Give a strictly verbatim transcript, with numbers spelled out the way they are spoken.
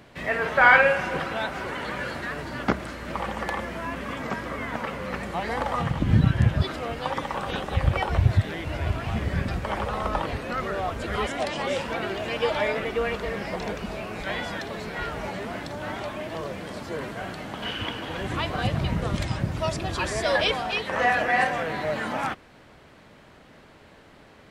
And the starters. Are you going to do anything? I might do cross country so if if